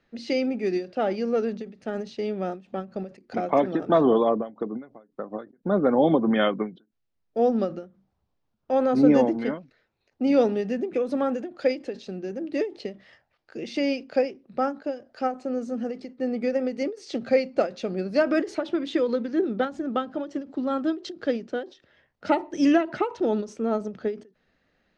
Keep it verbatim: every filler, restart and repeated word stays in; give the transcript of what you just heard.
Bir şeyimi görüyor. Ta yıllar önce bir tane şeyim varmış. Bankamatik kartım Fark etmez varmış. bu arada adam kadın ne fark eder fark etmez. Yani olmadı mı yardımcı? Olmadı. Ondan sonra Niye dedi ki olmuyor? niye olmuyor? Dedim ki o zaman dedim kayıt açın dedim. Diyor ki "K- şey kay- banka kartınızın hareketlerini göremediğimiz için kayıt da açamıyoruz." Ya böyle saçma bir şey olabilir mi? Ben senin bankamatini kullandığım için kayıt aç. Kart illa kart mı olması lazım kayıt?